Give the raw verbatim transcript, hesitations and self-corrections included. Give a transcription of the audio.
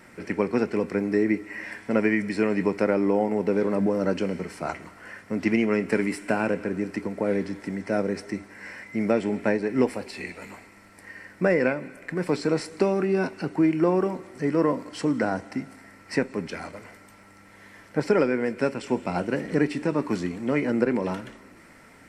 Se qualcosa te lo prendevi, non avevi bisogno di votare all'ONU o di avere una buona ragione per farlo. Non ti venivano a intervistare per dirti con quale legittimità avresti invaso un paese, lo facevano. Ma era come fosse la storia a cui loro e i loro soldati si appoggiavano. La storia l'aveva inventata suo padre e recitava così: noi andremo là